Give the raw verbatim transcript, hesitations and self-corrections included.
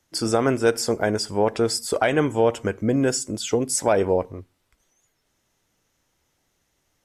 Zusammensetzung eines Wortes zu einem Wort mit mindestens schon zwei Worten.